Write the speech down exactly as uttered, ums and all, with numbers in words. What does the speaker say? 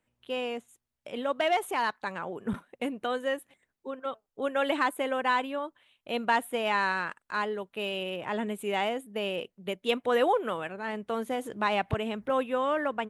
que es, eh, los bebés se adaptan a uno. Entonces, uno, uno les hace el horario en base a, a lo que, a las necesidades de, de tiempo de uno, ¿verdad? Entonces, vaya, por ejemplo, yo los bañaba